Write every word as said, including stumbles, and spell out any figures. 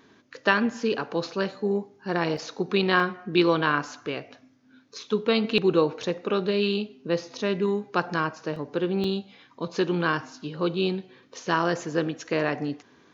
K tanci a poslechu hraje skupina Bylo nás pět. Vstupenky budou v předprodeji ve středu patnáctého prvního od sedmnáct hodin v sále Sezemické radnice.